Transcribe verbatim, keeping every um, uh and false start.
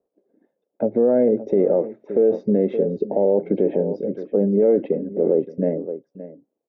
A variety of First Nations oral traditions explain the origin of the lake's name.